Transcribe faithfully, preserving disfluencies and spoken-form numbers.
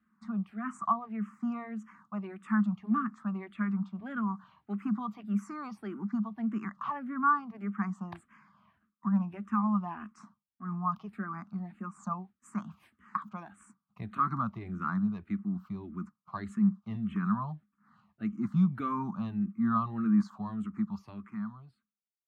to address all of your fears, whether you're charging too much, whether you're charging too little. Will people take you seriously? Will people think that you're out of your mind with your prices? We're going to get to all of that. We're going to walk you through it. You're going to feel so safe after this. Can you talk about the anxiety that people feel with pricing in general? Like if you go and you're on one of these forums where people sell cameras,